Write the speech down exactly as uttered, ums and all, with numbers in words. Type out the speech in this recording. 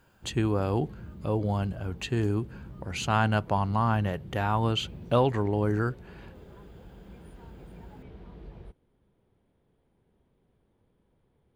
two zero zero one zero two or sign up online at Dallas Elder Lawyer.